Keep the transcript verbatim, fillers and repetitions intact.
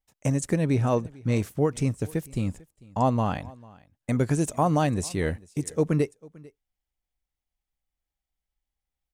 And it's going to be held May fourteenth to fifteenth online. And because it's online this year, it's open to